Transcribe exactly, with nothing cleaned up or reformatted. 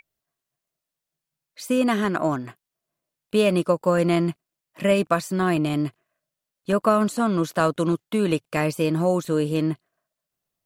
Siinä hän on, pienikokoinen, reipas nainen, joka on sonnustautunut tyylikkäisiin housuihin,